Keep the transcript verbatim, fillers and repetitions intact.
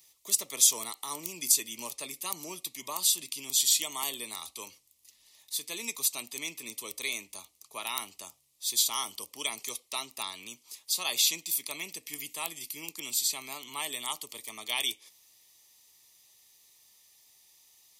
Questa persona ha un indice di mortalità molto più basso di chi non si sia mai allenato. Se ti alleni costantemente nei tuoi trenta, quaranta, sessanta oppure anche ottanta anni, sarai scientificamente più vitale di chiunque non si sia mai allenato, perché magari